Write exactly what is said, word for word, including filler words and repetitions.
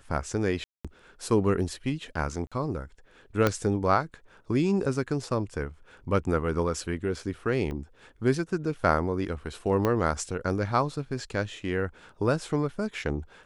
fascination, sober in speech as in conduct, dressed in black, lean as a consumptive, but nevertheless vigorously framed, visited the family of his former master and the house of his cashier less from affection